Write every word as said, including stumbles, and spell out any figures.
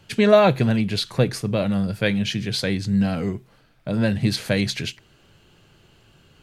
wish me luck, and then he just clicks the button on the thing and she just says no, and then his face just